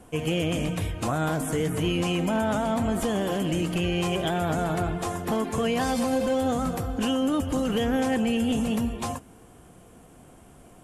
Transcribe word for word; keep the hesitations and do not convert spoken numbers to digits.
गे मास जीवी माम जली के आ ओकोया मदो रूपुरानी